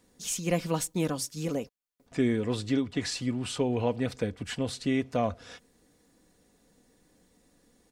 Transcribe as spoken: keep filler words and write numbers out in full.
sýrech vlastní rozdíly? Ty rozdíly u těch sýrů jsou hlavně v té tučnosti. Ta